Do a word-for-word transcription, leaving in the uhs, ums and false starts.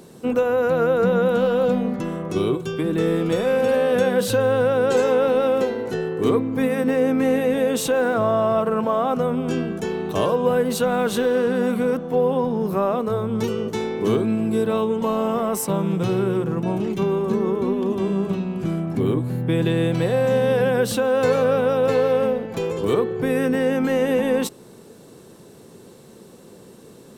Ökbelemişe, ökbelemişe armanım, kalayca jigit bolganım, öngür almasam bir muңду. Ökbelemişe, ökbelemişe